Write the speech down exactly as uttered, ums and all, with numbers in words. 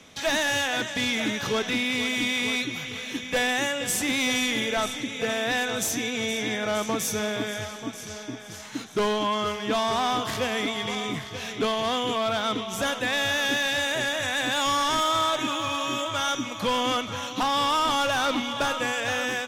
بی خودی دل سیرم دل سیرم واسه دنیا خیلی دارم زده آرومم کن حالم بده